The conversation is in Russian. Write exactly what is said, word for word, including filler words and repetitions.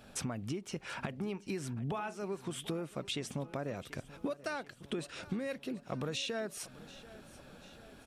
дети одним из базовых устоев общественного порядка. Вот так. То есть Меркель обращается